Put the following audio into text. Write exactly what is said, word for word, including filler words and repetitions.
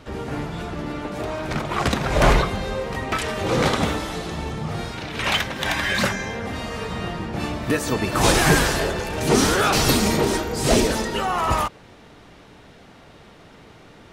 This will be quick.